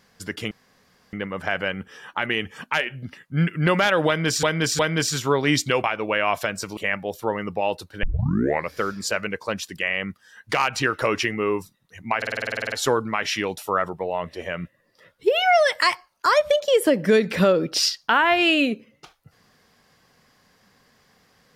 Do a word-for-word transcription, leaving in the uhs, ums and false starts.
the kingdom of heaven. I mean, I n- no matter when this when this when this is released. No, by the way, offensively, Campbell throwing the ball to Pineda on a third and seven to clinch the game. God tier coaching move. My sword and my shield forever belong to him. He really, I, I think he's a good coach. I.